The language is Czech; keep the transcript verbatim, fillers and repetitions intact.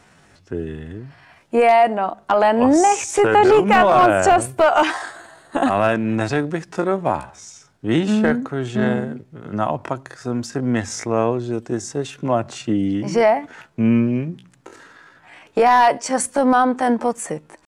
Ty? Je, no, ale o nechci to říkat moc často. Ale neřekl bych to do vás. Víš, mm, jakože mm. naopak jsem si myslel, že ty seš mladší. Že? Mm. Já často mám ten pocit.